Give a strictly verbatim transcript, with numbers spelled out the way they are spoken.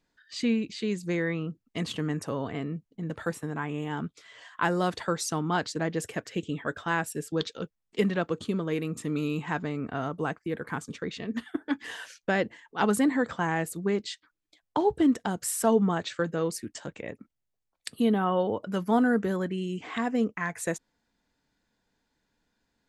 she she's very instrumental in in the person that I am. I loved her so much that I just kept taking her classes, which uh, ended up accumulating to me having a Black theater concentration. But I was in her class, which opened up so much for those who took it. You know, the vulnerability, having access